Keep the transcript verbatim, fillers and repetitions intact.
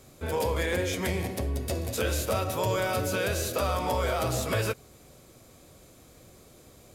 Povieš mi, cesta tvoja, cesta moja, sme z...